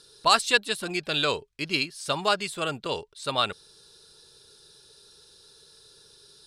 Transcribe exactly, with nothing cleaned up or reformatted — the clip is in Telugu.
పాశ్చాత్య సంగీతంలో ఇది సంవాది స్వరంతో సమానం.